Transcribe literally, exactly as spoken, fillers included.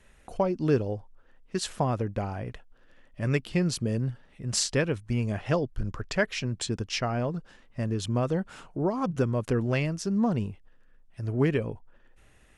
Quite little, his father died, and the kinsmen, instead of being a help and protection to the child and his mother, robbed them of their lands and money, and the widow